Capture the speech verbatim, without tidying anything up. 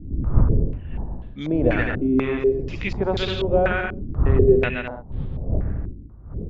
Mira, eh, si quisieras el lugar, eh,